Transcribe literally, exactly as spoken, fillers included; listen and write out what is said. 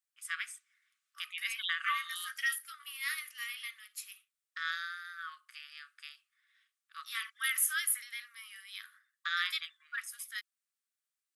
Y sabes que tienes el arroz. Para nosotros comida es la de la noche. Ah, ok, ok. okay. Y almuerzo es el del mediodía. Ah, el almuerzo está